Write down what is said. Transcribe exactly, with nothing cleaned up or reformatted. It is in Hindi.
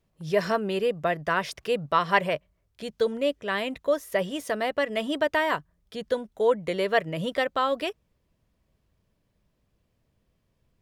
यह मेरे बर्दाश्त के बाहर है कि तुमने क्लाइंट को सही समय पर नहीं बताया कि तुम कोड डिलीवर नहीं कर पाओगे।